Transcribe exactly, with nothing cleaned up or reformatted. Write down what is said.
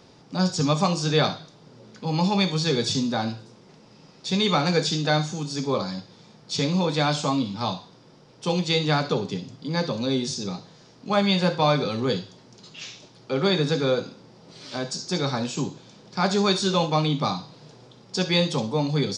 那怎么放资料？我们后面不是有个清单，请你把那个清单复制过来，前后加双引号，中间加逗点，应该懂那个意思吧？外面再包一个 array，array 的这个呃这个函数，它就会自动帮你把这边总共会有